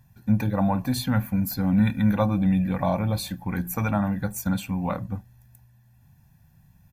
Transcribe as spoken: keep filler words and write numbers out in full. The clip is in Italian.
Integra moltissime funzioni in grado di migliorare la sicurezza della navigazione sul web.